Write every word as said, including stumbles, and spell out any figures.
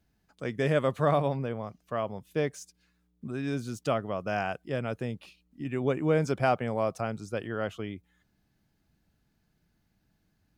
Like they have a problem, they want the problem fixed. Let's just talk about that. Yeah, and I think you know what, what ends up happening a lot of times is that you're actually